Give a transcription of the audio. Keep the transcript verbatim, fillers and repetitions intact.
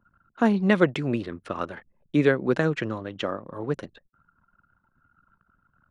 I never do meet him, father, either without your knowledge or, or with it.